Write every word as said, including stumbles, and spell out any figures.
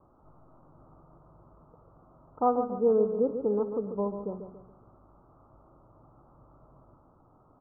Как сделать дырки на футболке?